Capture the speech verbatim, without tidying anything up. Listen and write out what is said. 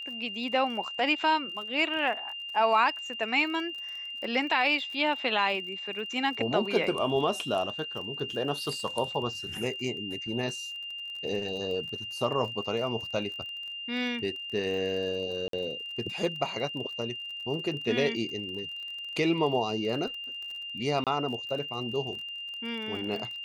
جديدة ومختلفة غير او عكس تماما اللي انت عايش فيها في العادي في روتينك وممكن الطبيعي. تبقى مماثلة على فكرة، ممكن تلاقي نفس الثقافة بس تلاقي إن في ناس آه، بتتصرف بطريقة مختلفة، امم. بت آه، بتحب حاجات مختلفة. ممكن امم. تلاقي إن كلمة معينة ليها معنى مختلف عندهم، وإن امم.